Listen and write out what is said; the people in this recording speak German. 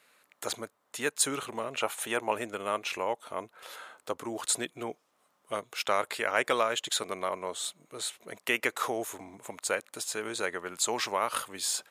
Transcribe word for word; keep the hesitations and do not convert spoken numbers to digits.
dass man die Zürcher Mannschaft viermal hintereinander schlagen kann, da braucht es nicht nur eine starke Eigenleistung, sondern auch noch ein Entgegenkommen vom, vom Z S C, würde ich sagen, weil so schwach, wie es